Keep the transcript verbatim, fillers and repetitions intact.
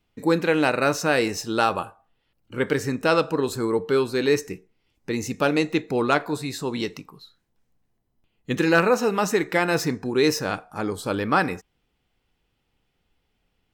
encuentra en la raza eslava, representada por los europeos del este, principalmente polacos y soviéticos. Entre las razas más cercanas en pureza a los alemanes